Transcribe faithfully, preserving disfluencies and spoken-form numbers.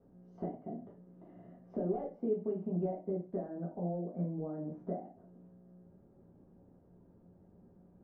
second. So let's see if we can get this done all in one step.